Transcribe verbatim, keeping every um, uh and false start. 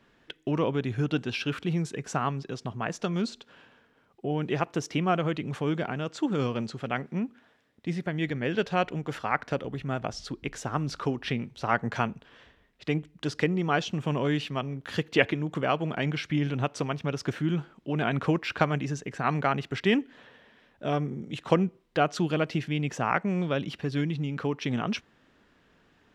oder ob ihr die Hürde des schriftlichen Examens erst noch meistern müsst. Und ihr habt das Thema der heutigen Folge einer Zuhörerin zu verdanken, die sich bei mir gemeldet hat und gefragt hat, ob ich mal was zu Examenscoaching sagen kann. Ich denke, das kennen die meisten von euch. Man kriegt ja genug Werbung eingespielt und hat so manchmal das Gefühl, ohne einen Coach kann man dieses Examen gar nicht bestehen. Ähm, ich konnte dazu relativ wenig sagen, weil ich persönlich nie ein Coaching in Anspruch